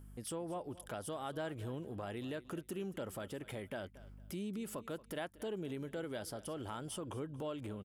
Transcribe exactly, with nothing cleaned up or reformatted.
चो वा उदकाचो आदार घेवन उबारिल्ल्या कृत्रीम टर्फाचेर खेळटात, तीयबी फकत त्र्यात्तर मिलिमीटर व्यासाचो ल्हानसो घट बॉल घेवन.